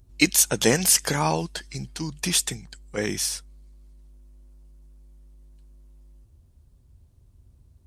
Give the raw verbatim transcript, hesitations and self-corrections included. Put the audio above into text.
It's a dense crowd in two distinct ways.